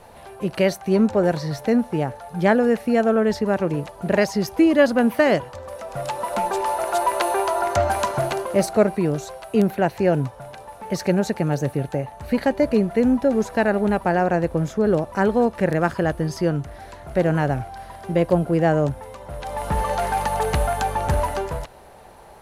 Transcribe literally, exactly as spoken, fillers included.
y que es tiempo de resistencia. Ya lo decía Dolores Ibárruri, resistir es vencer. Scorpius, inflación. Es que no sé qué más decirte. Fíjate que intento buscar alguna palabra de consuelo, algo que rebaje la tensión, pero nada, ve con cuidado.